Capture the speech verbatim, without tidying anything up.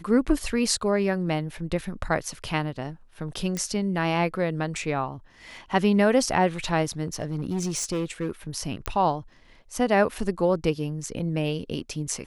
A group of three score young men from different parts of Canada, from Kingston, Niagara, and Montreal, having noticed advertisements of an easy stage route from Saint Paul, set out for the gold diggings in May eighteen sixty.